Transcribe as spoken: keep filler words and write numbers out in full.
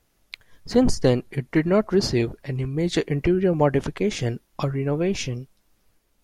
Since then it did not receive any major interior modification or renovation.